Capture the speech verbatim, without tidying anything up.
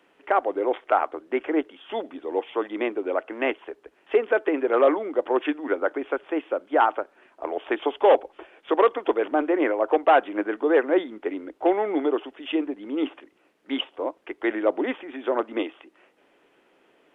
Il capo dello Stato decreti subito lo scioglimento della Knesset, senza attendere la lunga procedura da questa stessa avviata allo stesso scopo, soprattutto per mantenere la compagine del governo a interim con un numero sufficiente di ministri, visto che quelli laburisti si sono dimessi